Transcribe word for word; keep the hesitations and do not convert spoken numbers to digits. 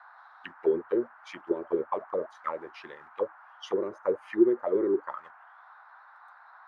Il ponte, situato nel Parco Nazionale del Cilento, sovrasta il fiume Calore Lucano.